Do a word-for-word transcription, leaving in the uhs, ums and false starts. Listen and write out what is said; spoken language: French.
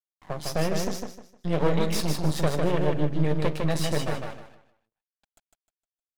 française, les reliques sont conservées à la Bibliothèque nationale.